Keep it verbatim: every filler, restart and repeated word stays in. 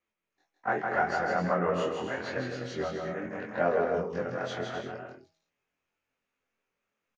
Hay que se llama su comercialización en el mercado internacional.